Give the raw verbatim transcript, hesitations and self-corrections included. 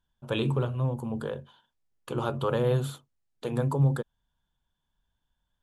películas, ¿no? Como que, que los actores tengan como que